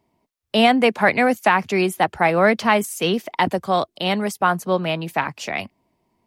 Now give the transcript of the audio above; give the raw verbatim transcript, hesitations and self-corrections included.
And they partner with factories that prioritize safe, ethical, and responsible manufacturing.